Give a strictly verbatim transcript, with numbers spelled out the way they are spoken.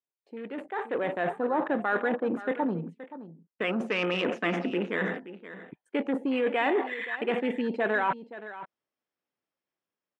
to discuss it with us. So welcome, Barbara. Thanks for coming. Thanks, Amy. It's nice to be here. It's good to see you again. I guess we see each other off.